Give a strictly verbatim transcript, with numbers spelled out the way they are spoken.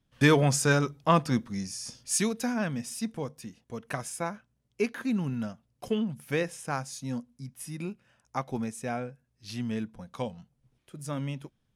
Deroncel Entreprise. Si vous avez supporté podcast ça, écris-nous dans conversation utile à commercial gmail point com. Toutes amis,